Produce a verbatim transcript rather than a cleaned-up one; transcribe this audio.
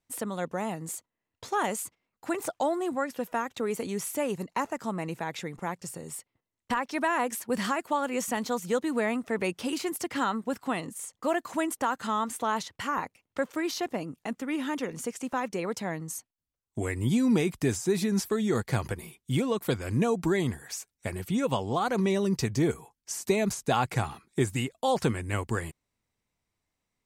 similar brands. Plus, Quince only works with factories that use safe and ethical manufacturing practices. Pack your bags with high-quality essentials you'll be wearing for vacations to come with Quince. Go to quince.com slash pack for free shipping and three sixty-five day returns. When you make decisions for your company, you look for the no-brainers. And if you have a lot of mailing to do, Stamps dot com is the ultimate no-brainer.